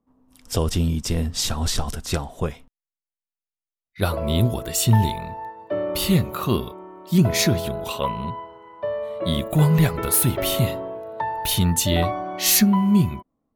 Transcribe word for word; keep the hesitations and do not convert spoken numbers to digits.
走进一间小小的教会，让你我的心灵片刻映射永恒，以光亮的碎片拼接生命。